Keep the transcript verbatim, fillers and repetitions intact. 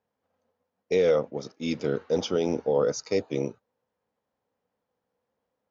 Air was either entering or escaping.